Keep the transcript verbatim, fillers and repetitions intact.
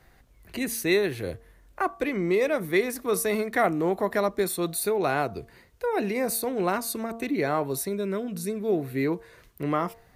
Que seja a primeira vez que você reencarnou com aquela pessoa do seu lado. Então ali é só um laço material, você ainda não desenvolveu uma